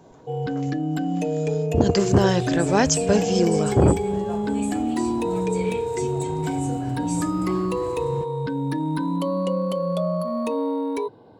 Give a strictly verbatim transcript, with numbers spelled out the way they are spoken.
Надувная кровать Бавилла.